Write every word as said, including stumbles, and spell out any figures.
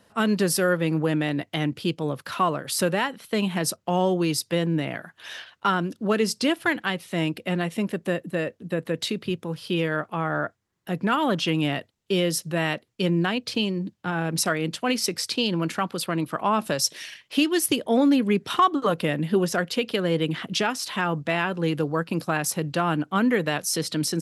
undeserving women and people of color. So that thing has always been there. Um, what is different, I think, and I think that the, the that the two people here are acknowledging it, is that in nineteen, uh, I'm sorry, in twenty sixteen, when Trump was running for office, he was the only Republican who was articulating just how badly the working class had done under that system since